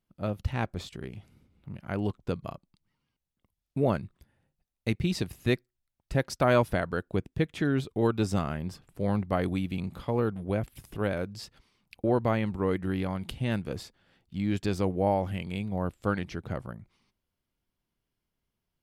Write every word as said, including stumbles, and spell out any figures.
of Tapestry. I mean, I looked them up. One, a piece of thick textile fabric with pictures or designs formed by weaving colored weft threads or by embroidery on canvas, used as a wall hanging or furniture covering.